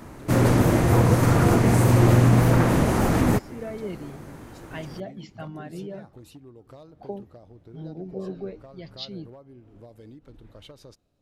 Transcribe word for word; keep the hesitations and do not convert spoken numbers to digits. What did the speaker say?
Isirayeli ajya i Samariya ko mu rugo rwe yacitse